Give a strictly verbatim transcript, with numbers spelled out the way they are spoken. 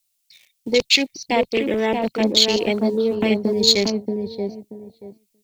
The troops scattered around the country and the nearby villages.